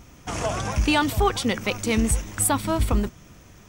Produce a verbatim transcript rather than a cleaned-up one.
The unfortunate victims suffer from the